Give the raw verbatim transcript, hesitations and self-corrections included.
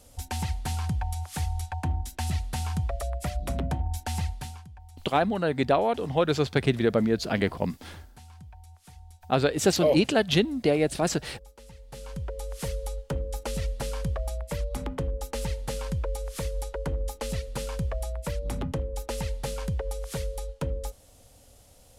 Drei Monate gedauert und heute ist das Paket wieder bei mir jetzt angekommen. Also ist das so ein oh. edler Gin, der jetzt, weißt du...